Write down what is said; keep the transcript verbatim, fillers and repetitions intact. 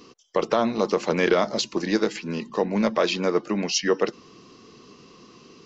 Per tant, La Tafanera es podria definir com una pàgina de promoció per